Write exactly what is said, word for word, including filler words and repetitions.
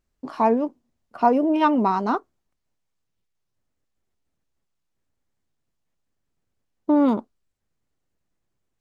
가육, 가육량 많아? 응.